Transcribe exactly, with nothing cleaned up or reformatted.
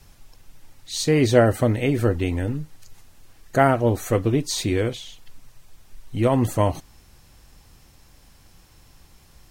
Cesar van Everdingen, Karel Fabritius, Jan van